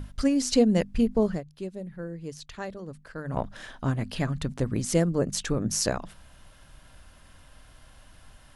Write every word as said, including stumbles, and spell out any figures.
pleased him that people had given her his title of colonel on account of the resemblance to himself.